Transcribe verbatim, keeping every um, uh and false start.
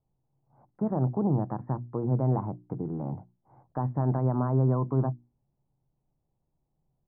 Kerran kuningatar sattui heidän lähettyvilleen. Kassandra ja Maija joutuivat